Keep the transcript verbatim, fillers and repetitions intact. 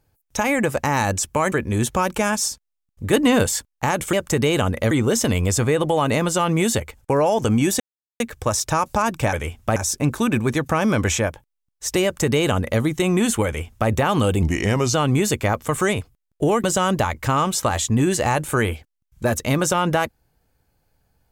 Tired of ads barred at news podcasts? Good news. Ad-free up-to-date on every listening is available on Amazon Music for all the music plus top podcast by us included with your Prime membership. Stay up to date on everything newsworthy by downloading the Amazon Music app for free or amazon.com slash news ad free. That's amazon dot com.